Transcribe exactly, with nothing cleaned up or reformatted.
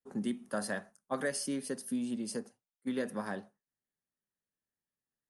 tipptase, agressiivsed füüsilised küljed vahel.